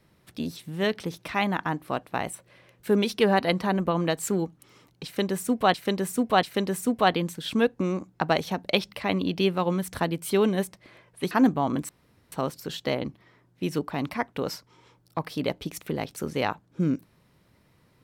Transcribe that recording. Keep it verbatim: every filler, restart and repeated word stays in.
auf die ich wirklich keine Antwort weiß. Für mich gehört ein Tannenbaum dazu. Ich finde es super, ich finde es super, ich finde es super, den zu schmücken, aber ich habe echt keine Idee, warum es Tradition ist, sich einen Tannenbaum ins Haus zu stellen. Wieso kein Kaktus? Okay, der piekst vielleicht zu sehr. Hm.